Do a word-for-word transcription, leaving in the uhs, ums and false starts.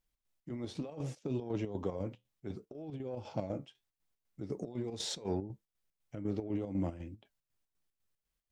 You must love the Lord your God with all your heart, with all your soul, and with all your mind.